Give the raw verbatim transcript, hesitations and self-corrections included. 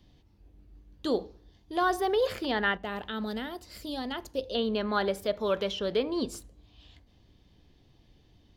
دو. لازمه خیانت در امانت خیانت به عین مال سپرده شده نیست،